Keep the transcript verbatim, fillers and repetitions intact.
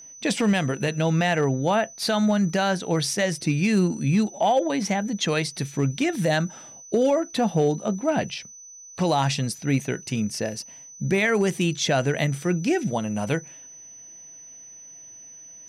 Just remember that no matter what someone does or says to you, you always have the choice to forgive them or to hold a grudge. Colossians three thirteen says, "Bear with each other and forgive one another."